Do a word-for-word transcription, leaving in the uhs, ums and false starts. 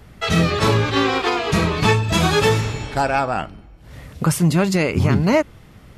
Karavan. Gospodin Đorđe, ja ne